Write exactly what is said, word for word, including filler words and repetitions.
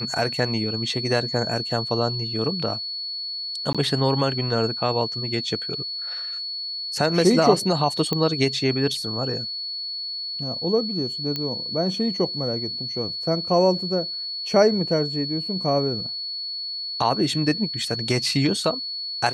Erken yiyorum. İşe giderken erken falan yiyorum da. Ama işte normal günlerde kahvaltımı geç yapıyorum. Sen Şeyi mesela çok aslında hafta sonları geç yiyebilirsin var ya. ha, olabilir dedi o. Ben şeyi çok merak ettim şu an. Sen kahvaltıda çay mı tercih ediyorsun kahve mi? Abi şimdi dedim ki işte hani geç yiyorsam